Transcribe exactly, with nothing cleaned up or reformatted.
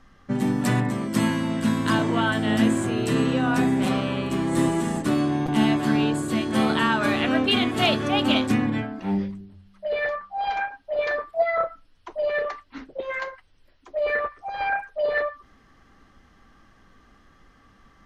I wanna see your face every single hour. And repeat it, Fate, take it.